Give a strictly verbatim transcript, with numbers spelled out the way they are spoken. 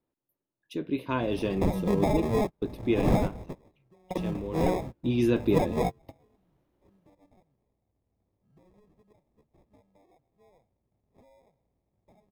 Če prihaja ženin sorodnik, odpiraj vrata. Če možev, jih zapiraj.